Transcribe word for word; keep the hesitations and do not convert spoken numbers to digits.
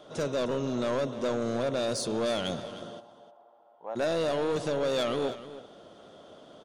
تذرن ودا ولا سواعا ولا يغوث ويعوق